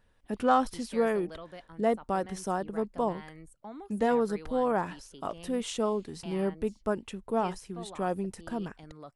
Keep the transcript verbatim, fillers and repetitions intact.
At last his road led by the side of a bog. There was a poor ass up to his shoulders near a big bunch of grass he was driving to come at.